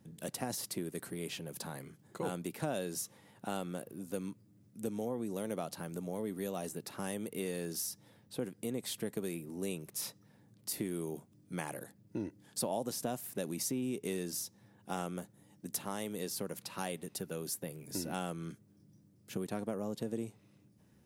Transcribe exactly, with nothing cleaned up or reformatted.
attest to the creation of time. Cool. Um, because um, the the more we learn about time, the more we realize that time is sort of inextricably linked to matter. Mm. So all the stuff that we see is um, the time is sort of tied to those things. Mm. Um, shall we talk about relativity?